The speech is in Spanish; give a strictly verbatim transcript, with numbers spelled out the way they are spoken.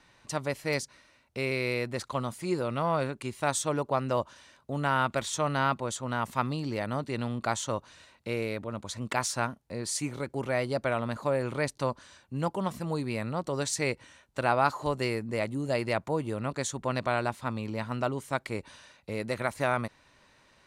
muchas veces eh, desconocido, ¿no? Quizás solo cuando una persona, pues una familia, ¿no? Tiene un caso, eh, bueno, pues en casa, eh, sí recurre a ella, pero a lo mejor el resto no conoce muy bien, ¿no? Todo ese trabajo de, de ayuda y de apoyo, ¿no? Que supone para las familias andaluzas que, eh, desgraciadamente,